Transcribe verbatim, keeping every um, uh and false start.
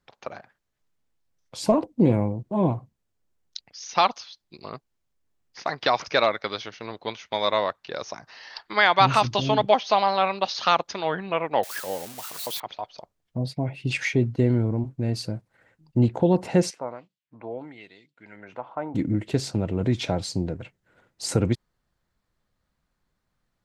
Tre. Sarp mı ya? Aa. Sart mı? Sanki asker arkadaşım, şunun konuşmalara bak ya sen. Ama ya ben Neyse hafta sonu ben, boş zamanlarımda Sart'ın oyunlarını okuyorum. Sap sap sap. ben sana hiçbir şey demiyorum. Neyse. Nikola Tesla'nın doğum yeri günümüzde hangi ülke sınırları içerisindedir? Sırbistan.